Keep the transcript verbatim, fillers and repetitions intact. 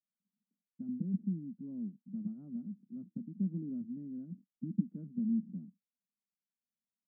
També s'hi inclou, de vegades, les petites olives negres típiques de Niça.